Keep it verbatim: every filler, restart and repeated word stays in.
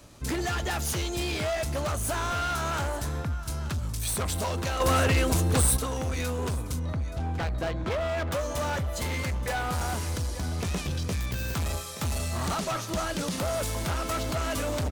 Глядя в синие глаза, все, что говорил, впустую, когда не было тебя. Обошла любовь, обошла любовь.